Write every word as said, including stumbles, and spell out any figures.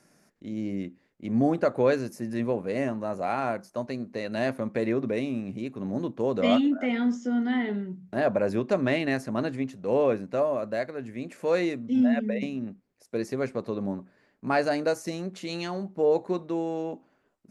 e, e muita coisa se desenvolvendo nas artes. Então tem, tem, né, foi um período bem rico no mundo todo, eu acho. Bem intenso, né? É, o Brasil também, né? Semana de vinte e dois, então a década de vinte foi, né, Sim. bem expressiva para todo mundo. Mas ainda assim tinha um pouco do